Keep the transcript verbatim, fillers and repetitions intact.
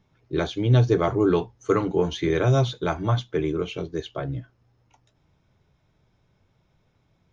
Las minas de Barruelo fueron consideradas las más peligrosas de España.